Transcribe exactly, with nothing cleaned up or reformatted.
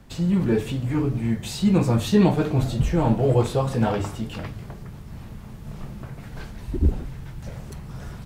Psy ou la figure du psy dans un film en fait constitue un bon ressort scénaristique.